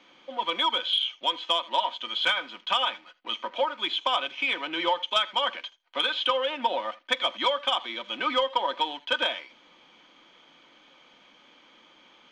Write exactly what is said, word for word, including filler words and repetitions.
of Anubis, once thought lost to the sands of time, was purportedly spotted here in New York's black market. For this story and more, pick up your copy of the New York Oracle today.